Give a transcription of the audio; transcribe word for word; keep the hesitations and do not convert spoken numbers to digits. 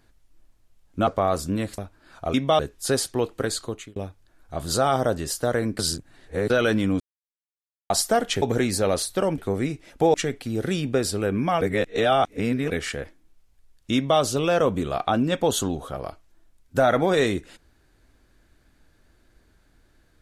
Na pás nechla, ale iba cez plot preskočila a v záhrade starenka z zeleninu a starče obhrízala stromkovi počeky rýbe zle malé a inireše. Iba zle robila a neposlúchala. Darmo jej